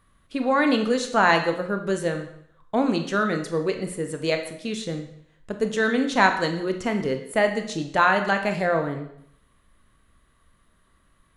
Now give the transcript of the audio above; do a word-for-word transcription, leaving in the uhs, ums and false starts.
He wore an English flag over her bosom. Only Germans were witnesses of the execution, but the German chaplain who attended said that she died like a heroine.